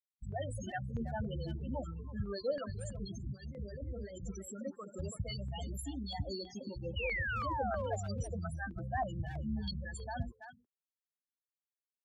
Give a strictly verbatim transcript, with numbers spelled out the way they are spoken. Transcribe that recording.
¿vale? Se transfiere también el timón. Luego de los duelos por la institución de Cortores Pérez Insignia, el equipo que tiene tomando las cosas que pasan a pasar. Mientras tanto,